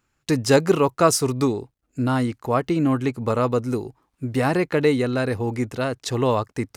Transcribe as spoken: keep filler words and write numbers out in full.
ಅಷ್ಟ್ ಜಗ್ ರೊಕ್ಕಾ ಸುರ್ದು ನಾ ಈ ಕ್ವಾಟಿ ನೋಡ್ಲಿಕ್ ಬರಬದ್ಲು ಬ್ಯಾರೆ ಕಡೆ ಯಲ್ಲರೆ ಹೋಗಿದ್ರ ಛೊಲೋ ಆಗ್ತಿತ್ತು.